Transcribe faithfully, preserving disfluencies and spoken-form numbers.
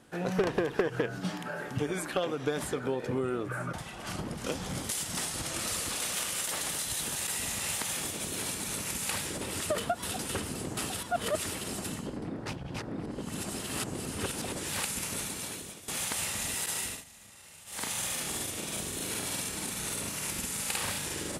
This is called the best of both worlds.